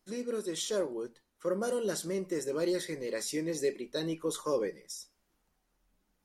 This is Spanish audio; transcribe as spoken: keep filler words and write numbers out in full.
Los libros de Sherwood formaron las mentes de varias generaciones de británicos jóvenes.